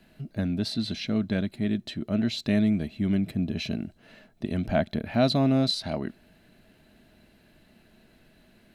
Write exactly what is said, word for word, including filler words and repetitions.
and this is a show dedicated to understanding the human condition, the impact it has on us, how we